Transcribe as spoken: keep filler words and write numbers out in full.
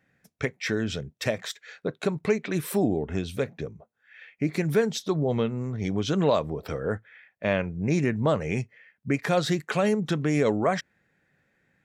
pictures and text that completely fooled his victim. He convinced the woman he was in love with her and needed money because he claimed to be a Russian